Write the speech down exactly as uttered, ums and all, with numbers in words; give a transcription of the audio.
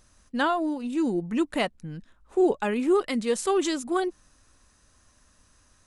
Now you, Blue Captain, who are you and your soldiers going